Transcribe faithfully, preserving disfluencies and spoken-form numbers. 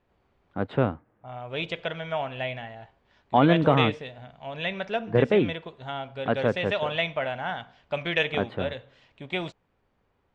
अच्छा। हाँ वही चक्कर में मैं ऑनलाइन आया, क्योंकि मैं ऑनलाइन थोड़े कहाँ? से ऑनलाइन मतलब घर पे जैसे ही? मेरे को हाँ घर घर अच्छा से अच्छा ऐसे अच्छा। ऑनलाइन पढ़ा ना, कंप्यूटर के अच्छा। ऊपर, क्योंकि